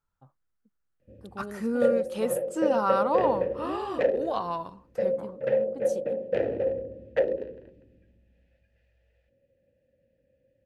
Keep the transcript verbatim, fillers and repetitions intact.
그 아, 공연에서 그 게스트 알아? 우와, 대박. 대박. 그치?